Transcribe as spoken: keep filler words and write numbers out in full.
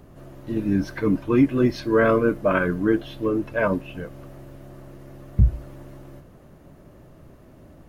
It is completely surrounded by Richland Township.